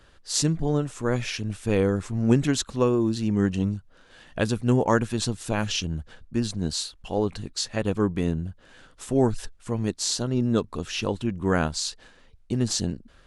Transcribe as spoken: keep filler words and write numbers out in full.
simple and fresh and fair, from winter's close emerging, as if no artifice of fashion, business, politics had ever been, forth from its sunny nook of sheltered grass, innocent,